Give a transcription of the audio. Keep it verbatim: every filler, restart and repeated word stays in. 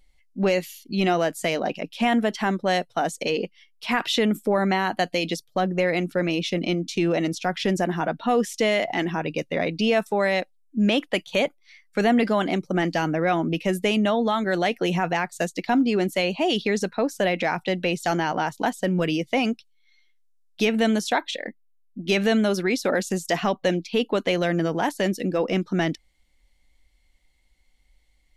with, you know, let's say like a Canva template plus a caption format that they just plug their information into and instructions on how to post it and how to get their idea for it, make the kit for them to go and implement on their own, because they no longer likely have access to come to you and say, hey, here's a post that I drafted based on that last lesson. What do you think? Give them the structure. Give them those resources to help them take what they learned in the lessons and go implement